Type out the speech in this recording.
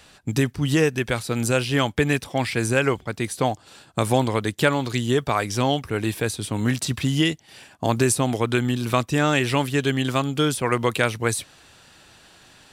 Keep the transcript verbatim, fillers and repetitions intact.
dépouillait des personnes âgées en pénétrant chez elles au prétextant à vendre des calendriers par exemple. Les faits se sont multipliés en décembre deux mille vingt et un et janvier deux mille vingt-deux sur le bocage bressuis.